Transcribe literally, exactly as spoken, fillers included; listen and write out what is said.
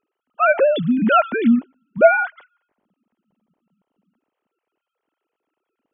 I have nothing back.